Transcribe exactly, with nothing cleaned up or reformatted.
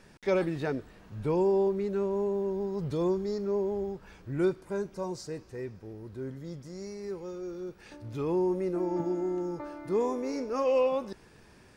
Çıkarabileceğim. Domino, domino, le printemps c'était beau de lui dire. Domino, domino.